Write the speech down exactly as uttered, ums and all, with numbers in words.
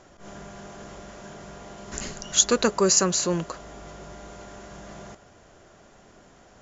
что такое samsung